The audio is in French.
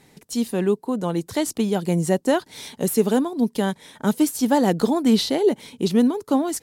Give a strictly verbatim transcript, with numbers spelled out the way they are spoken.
locaux dans les treize pays organisateurs. C'est vraiment donc un, un festival à grande échelle et je me demande comment est-ce